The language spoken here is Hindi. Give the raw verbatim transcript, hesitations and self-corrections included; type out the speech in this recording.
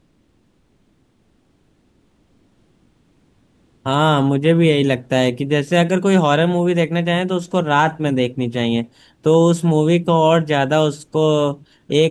हाँ, मुझे भी यही लगता है कि जैसे अगर कोई हॉरर मूवी देखना चाहे तो उसको रात में देखनी चाहिए, तो उस मूवी को और ज्यादा उसको